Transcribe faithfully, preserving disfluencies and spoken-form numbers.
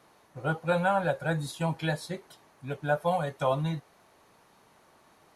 Reprenant la tradition classique, le plafond est orné